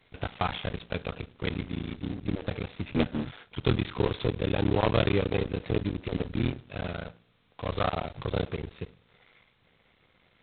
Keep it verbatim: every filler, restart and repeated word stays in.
fascia rispetto a che quelli di, di, di metà classifica. Tutto il discorso della nuova riorganizzazione di U T M B, eh, cosa, cosa ne pensi?